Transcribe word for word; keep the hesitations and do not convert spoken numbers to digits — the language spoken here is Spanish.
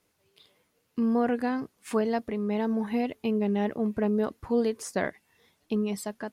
Morgan fue la primera mujer en ganar un premio Pulitzer en esa categoría.